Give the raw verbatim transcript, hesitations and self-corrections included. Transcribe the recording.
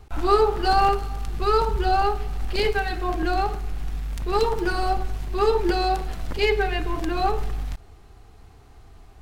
Bourblot, bourblot, qui veut mes bourbelots? Bourblot, bourblot, qui veut mes bourbelots?